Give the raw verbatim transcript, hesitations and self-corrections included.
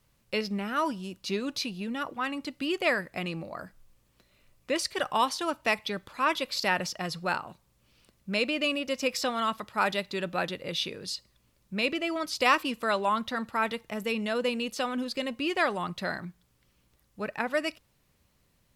is now due to you not wanting to be there anymore. This could also affect your project status as well. Maybe they need to take someone off a project due to budget issues. Maybe they won't staff you for a long-term project as they know they need someone who's going to be there long-term. Whatever the